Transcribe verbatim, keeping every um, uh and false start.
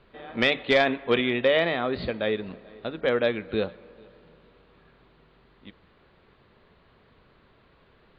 മേയ്ക്കാൻ ഒരു ഇടയനെ ആവശ്യമുണ്ടായിരുന്നു. അതിപ്പോൾ എവിടെ കിട്ടുക?